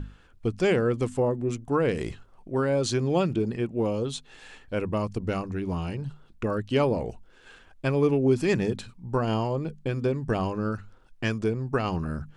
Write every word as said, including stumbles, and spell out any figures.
But there the fog was gray, whereas in London it was, at about the boundary line, dark yellow, and a little within it brown, and then browner, and then browner,